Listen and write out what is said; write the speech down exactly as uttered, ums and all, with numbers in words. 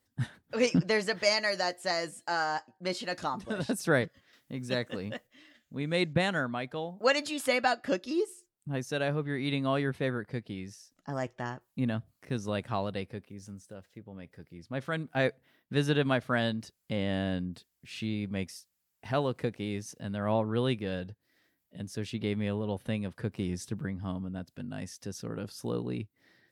Wait, there's a banner that says uh, mission accomplished. That's right. Exactly. We made banner, Michael. What did you say about cookies? I said, I hope you're eating all your favorite cookies. I like that. You know, because like holiday cookies and stuff, people make cookies. My friend, I visited my friend and she makes hella cookies and they're all really good. And so she gave me a little thing of cookies to bring home. And that's been nice to sort of slowly